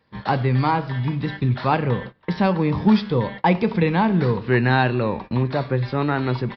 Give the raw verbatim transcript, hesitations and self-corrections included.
además de un despilfarro. Es algo injusto, hay que frenarlo. Frenarlo. Muchas personas no se